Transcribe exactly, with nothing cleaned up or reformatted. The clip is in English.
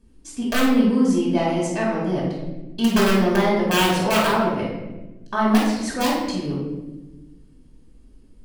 It's the only Woozy that has ever lived, either in the Land of Oz or out of it. I must describe it to you.